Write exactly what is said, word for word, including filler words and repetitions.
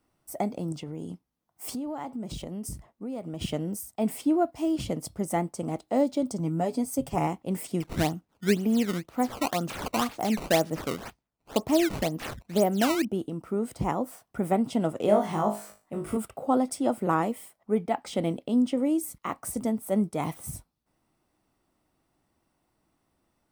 and injury. Fewer admissions, readmissions, and fewer patients presenting at urgent and emergency care in future, relieving pressure on staff and services. For patients, there may be improved health, prevention of ill health, improved quality of life, reduction in injuries, accidents, and deaths.